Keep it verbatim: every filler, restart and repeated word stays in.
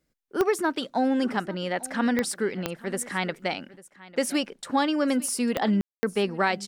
Uber's not the only company that's come under scrutiny for this kind of thing. This week, twenty women sued another big ride